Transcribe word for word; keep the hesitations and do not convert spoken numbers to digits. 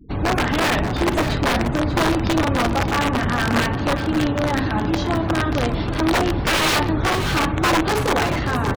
เมื่อไหร่ที่จะชวนจะชวนพี่ๆน้องๆป้าๆนะอามาเที่ยวที่นี่ด้วยนะคะที่ชอบมากเลยทั้งบริการทั้งห้องพักมันก็สวยค่ะ